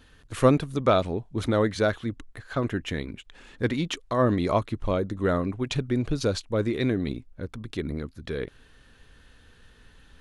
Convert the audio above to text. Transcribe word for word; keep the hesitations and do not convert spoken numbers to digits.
The front of the battle was now exactly counterchanged, that each army occupied the ground which had been possessed by the enemy at the beginning of the day.